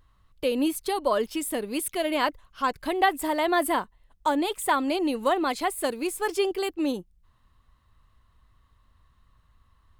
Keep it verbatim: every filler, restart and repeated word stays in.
टेनिसच्या बॉलची सर्व्हिस करण्यात हातखंडाच झालाय माझा. अनेक सामने निव्वळ माझ्या सर्व्हिसवर जिंकलेत मी.